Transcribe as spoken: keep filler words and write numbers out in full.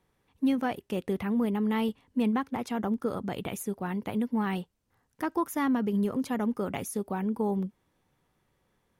Như vậy, kể từ tháng mười năm nay, miền Bắc đã cho đóng cửa bảy đại sứ quán tại nước ngoài. Các quốc gia mà Bình Nhưỡng cho đóng cửa đại sứ quán gồm